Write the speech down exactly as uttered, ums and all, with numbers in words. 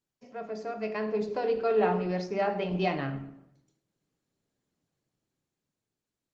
Es profesor de canto histórico en la Universidad de Indiana.